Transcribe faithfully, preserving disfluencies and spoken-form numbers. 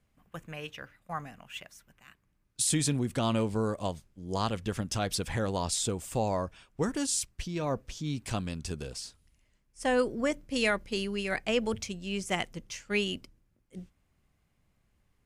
with major hormonal shifts with that. Susan, we've gone over a lot of different types of hair loss so far. Where does P R P come into this? So with P R P, we are able to use that to treat